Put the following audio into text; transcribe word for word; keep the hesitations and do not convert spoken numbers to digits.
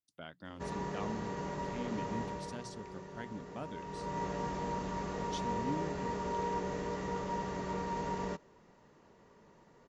backgrounds, Dahlia became an intercessor for pregnant mothers. She knew